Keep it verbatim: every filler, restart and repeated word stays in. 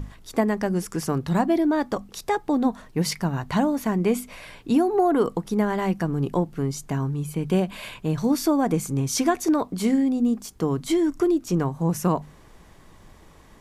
北中城村トラベルマート北ポの吉川太郎さんです。イオンモール沖縄ライカムにオープンしたお店で、えー、放送はですねしがつのじゅうににちとじゅうくにちの放送。